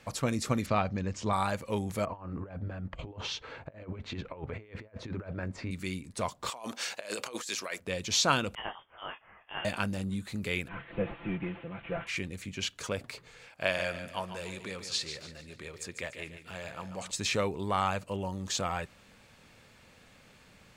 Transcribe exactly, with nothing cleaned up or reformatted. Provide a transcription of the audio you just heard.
twenty, twenty-five minutes live over on Redmen Plus, uh, which is over here. If you head to the redmen t v dot com, uh, the post is right there. Just sign up. Uh, and then you can gain access to the instant reaction. If you just click um, on there, you'll be able to see it, and then you'll be able to get in uh, and watch the show live alongside.